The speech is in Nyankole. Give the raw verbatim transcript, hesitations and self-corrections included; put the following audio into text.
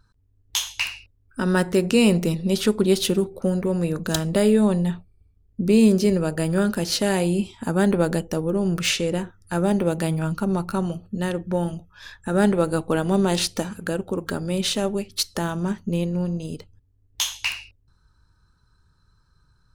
Amate g'ente n'ekyokurya ekirikukundwa omu Uganda yoona. Bingi nibaganywa nka chai, abandi bagatabura omu bushera, abandi baganywa nk'amakamu naribongo, abandi bagakoramu amajuta agarikurugamu enshabwe, kitaama n'enuuniira.